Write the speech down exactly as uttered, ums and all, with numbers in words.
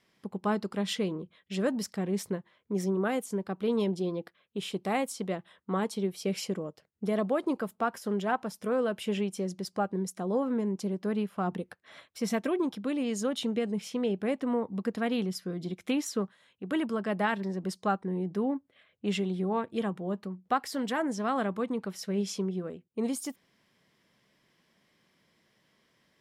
покупает украшений, живет бескорыстно, не занимается накоплением денег и считает себя матерью всех сирот. Для работников Пак Сун Чжа построила общежитие с бесплатными столовыми на территории фабрик. Все сотрудники были из очень бедных семей, поэтому боготворили свою директрису и были благодарны за бесплатную еду, и жилье, и работу. Пак Сун Чжа называла работников своей семьей. Инвестиции